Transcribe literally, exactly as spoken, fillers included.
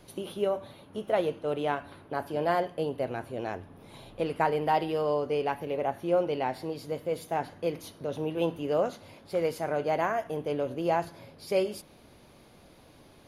prestigio y trayectoria nacional e internacional. El calendario de la celebración de las Nits de Festas Elx dos mil veintidós se desarrollará entre los días seis